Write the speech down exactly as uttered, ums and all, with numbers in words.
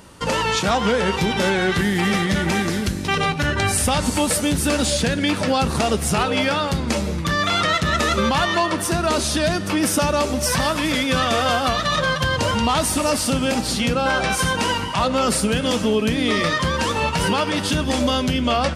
ჩავეკუტები სათბოს მიზერ შენ მიყვარხარ ძალიან მან მომწერა შენთვის არა მცალია მას რას ვერ ჭირას ანას ვენოდური ძმა ბიჭებმა მიმატ